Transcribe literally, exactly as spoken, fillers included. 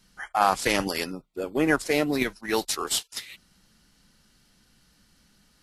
uh, family and the Weiner family of realtors.